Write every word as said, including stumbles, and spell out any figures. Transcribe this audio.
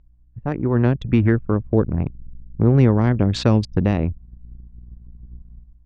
I thought you were not to be here for a fortnight. We only arrived ourselves today.